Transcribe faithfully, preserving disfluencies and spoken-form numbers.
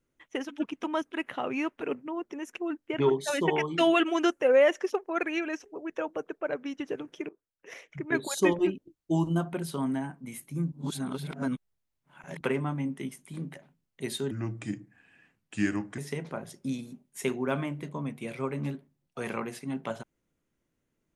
Seas un poquito más precavido, pero no, tienes que voltear Yo porque a veces que soy, todo el mundo te vea, es que eso fue horrible, eso fue muy traumante para mí, yo ya no quiero que me yo acuerde que soy una persona distinta, o sea, supremamente distinta. Eso es lo que quiero que sepas. Y seguramente cometí error en el, errores en el pasado.